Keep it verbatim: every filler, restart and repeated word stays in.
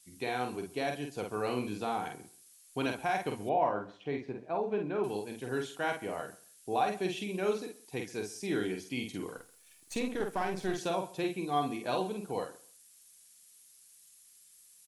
down with gadgets of her own design. When a pack of wargs chase an elven noble into her scrapyard, life as she knows it takes a serious detour. Tinker finds herself taking on the elven court.